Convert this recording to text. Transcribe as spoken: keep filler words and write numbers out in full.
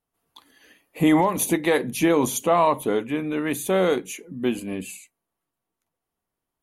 He wants to get Jill started in the research business.